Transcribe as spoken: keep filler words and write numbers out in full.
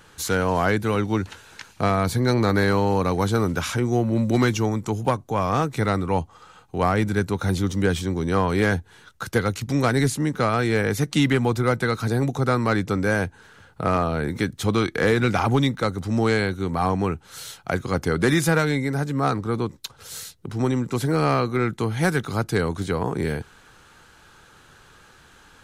있어요. 아이들 얼굴 아, 생각나네요라고 하셨는데 아이고 몸에 좋은 또 호박과 계란으로 아이들의 또 간식을 준비하시는군요. 예, 그때가 기쁜 거 아니겠습니까? 예, 새끼 입에 뭐 들어갈 때가 가장 행복하다는 말이 있던데 아, 이렇게 저도 애를 낳아보니까 그 부모의 그 마음을 알 것 같아요. 내리사랑이긴 하지만 그래도 부모님을 또 생각을 또 해야 될 것 같아요. 그죠? 예.